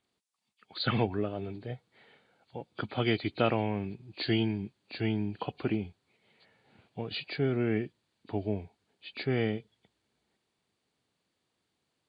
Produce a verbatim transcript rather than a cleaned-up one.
옥상에 올라갔는데 어, 급하게 뒤따라온 주인 주인 커플이 어, 시추를 보고 시추의